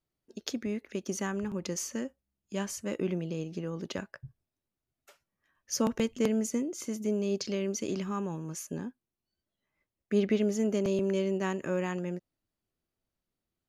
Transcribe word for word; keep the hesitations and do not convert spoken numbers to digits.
İki büyük ve gizemli hocası yas ve ölüm ile ilgili olacak. Sohbetlerimizin siz dinleyicilerimize ilham olmasını, birbirimizin deneyimlerinden öğrenmemiz